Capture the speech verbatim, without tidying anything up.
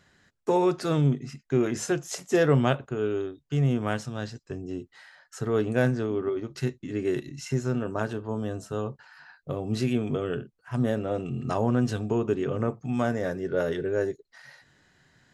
또 좀 그 실제로 말 그 비님이 말씀하셨던지 서로 인간적으로 육체 이렇게 시선을 마주 보면서 어, 움직임을 하면은 나오는 정보들이 언어뿐만이 아니라 여러 가지